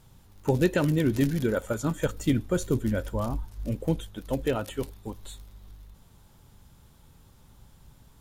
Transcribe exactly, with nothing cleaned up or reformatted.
Pour déterminer le début de la phase infertile post-ovulatoire, on compte de température haute.